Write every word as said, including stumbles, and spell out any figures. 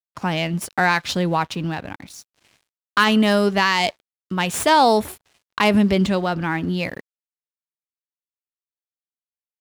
clients are actually watching webinars. I know that myself, I haven't been to a webinar in years.